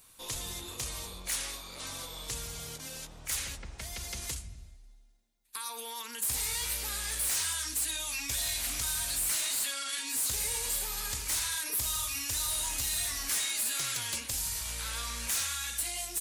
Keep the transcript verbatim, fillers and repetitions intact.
I wanna take my time to make my decisions. Change my mind for no damn reason. I'm riding